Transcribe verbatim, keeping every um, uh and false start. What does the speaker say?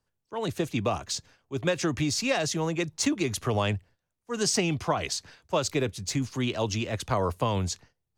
for only fifty bucks. With Metro P C S, you only get two gigs per line for the same price. Plus, get up to two free L G X Power phones